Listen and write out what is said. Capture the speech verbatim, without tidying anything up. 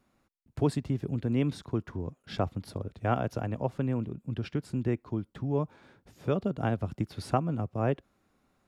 positive Unternehmenskultur schaffen sollt. Ja, also eine offene und unterstützende Kultur fördert einfach die Zusammenarbeit